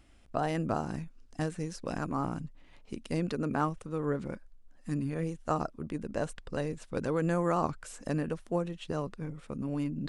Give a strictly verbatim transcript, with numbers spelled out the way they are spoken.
By and by, as he swam on, he came to the mouth of a river, and here he thought would be the best place, for there were no rocks, and it afforded shelter from the wind.